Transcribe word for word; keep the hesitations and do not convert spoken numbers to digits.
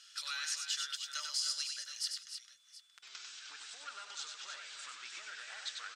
Classic church fell asleep at this point. With four levels of play, from beginner to expert,